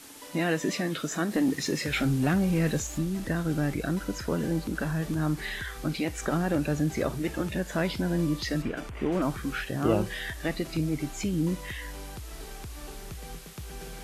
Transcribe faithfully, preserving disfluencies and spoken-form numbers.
Ja, das ist ja interessant, denn es ist ja schon lange her, dass Sie darüber die Antrittsvorlesung gehalten haben. Und jetzt gerade, und da sind Sie auch Mitunterzeichnerin, gibt es ja die Aktion auch vom Stern, ja. Rettet die Medizin.